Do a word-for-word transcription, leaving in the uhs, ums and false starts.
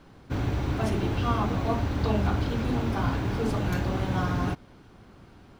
ประสิทธิภาพแล้วก็ตรงกับที่พี่ต้องการคือส่งงานตรงเวลา